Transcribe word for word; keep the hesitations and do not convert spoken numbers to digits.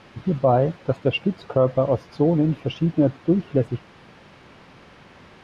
Hierbei, dass der Stützkörper aus Zonen verschiedener Durchlässigkeit